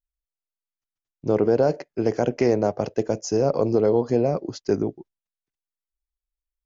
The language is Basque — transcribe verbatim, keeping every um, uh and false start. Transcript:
Norberak lekarkeena partekatzea ondo legokeela uste dugu.